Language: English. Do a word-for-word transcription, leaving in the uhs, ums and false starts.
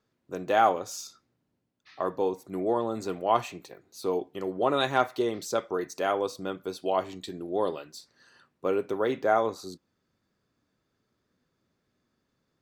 than Dallas are both New Orleans and Washington. So, you know, one and a half games separates Dallas, Memphis, Washington, New Orleans. But at the rate Dallas is